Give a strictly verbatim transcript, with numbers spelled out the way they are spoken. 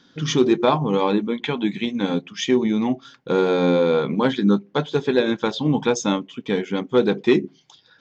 touché au départ. Alors les bunkers de green euh, touchés oui ou non, euh, moi je les note pas tout à fait de la même façon. Donc là c'est un truc que je vais un peu adapter.